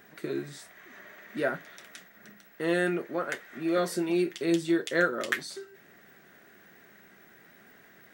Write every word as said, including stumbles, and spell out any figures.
because, yeah. And what you also need is your arrows.